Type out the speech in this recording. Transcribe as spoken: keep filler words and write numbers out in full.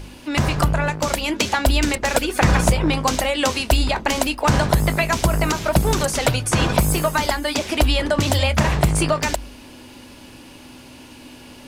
Me fui contra la corriente y también me perdí, fracasé, me encontré, lo viví y aprendí. Cuando te pega fuerte, más profundo es el beat, sí. Sigo bailando y escribiendo mis letras, sigo cantando.